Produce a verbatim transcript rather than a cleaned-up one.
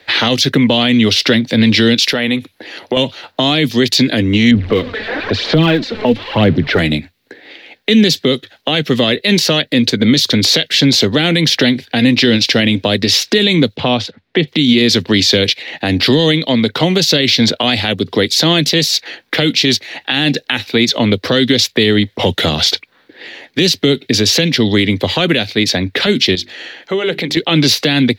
How to combine your strength and endurance training? Well, I've written a new book, The Science of Hybrid Training. In this book, I provide insight into the misconceptions surrounding strength and endurance training by distilling the past fifty years of research and drawing on the conversations I had with great scientists, coaches, and athletes on the Progress Theory podcast. This book is essential reading for hybrid athletes and coaches who are looking to understand the